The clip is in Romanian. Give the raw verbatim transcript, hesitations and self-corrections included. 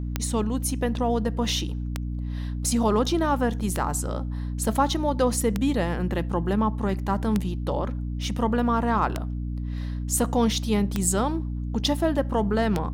soluții pentru a o depăși. Psihologii ne avertizează să facem o deosebire între problema proiectată în viitor și problema reală. Să conștientizăm cu ce fel de problemă